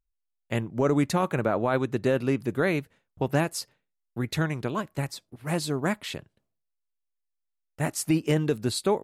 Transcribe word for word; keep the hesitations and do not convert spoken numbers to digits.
And what are we talking about? Why would the dead leave the grave? Well, that's returning to life. That's resurrection. That's the end of the story.